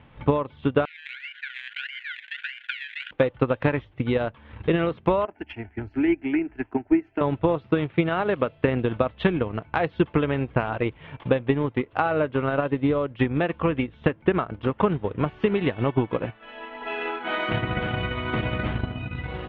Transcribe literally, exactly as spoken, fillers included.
Sport Sudan, aspetto da carestia. E nello sport Champions League l'Inter conquista un posto in finale battendo il Barcellona ai supplementari. Benvenuti alla giornata radio di oggi, mercoledì sette maggio, con voi Massimiliano Gugole.